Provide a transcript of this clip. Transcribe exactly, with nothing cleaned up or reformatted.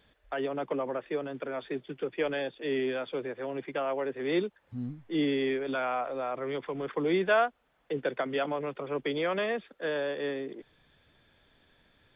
haya una colaboración entre las instituciones y la Asociación Unificada de Guardia Civil, mm. y la, la reunión fue muy fluida, intercambiamos nuestras opiniones, eh,